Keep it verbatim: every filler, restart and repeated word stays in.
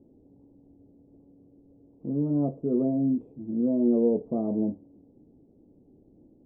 We went out to the range and ran into a little problem.